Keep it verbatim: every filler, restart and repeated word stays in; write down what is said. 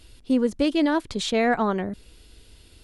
He was big enough to share honor.